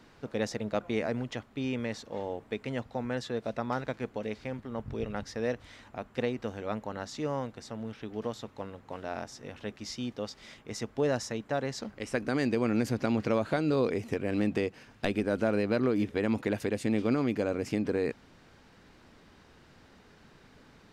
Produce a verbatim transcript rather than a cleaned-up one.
Yo quería hacer hincapié, hay muchas pymes o pequeños comercios de Catamarca que, por ejemplo, no pudieron acceder a créditos del Banco Nación, que son muy rigurosos con, con los eh, requisitos. ¿Se puede aceitar eso? Exactamente, bueno, en eso estamos trabajando, este, realmente hay que tratar de verlo y esperamos que la Federación Económica, la reciente